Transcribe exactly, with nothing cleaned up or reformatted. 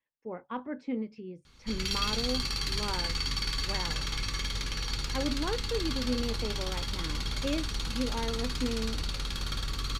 for opportunities to model love well. I would love for you to do me a favor right now. If you are listening